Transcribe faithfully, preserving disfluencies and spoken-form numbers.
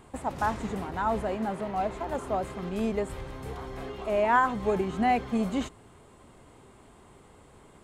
Essa parte de Manaus, aí na Zona Oeste, olha só as famílias, é, árvores, né, que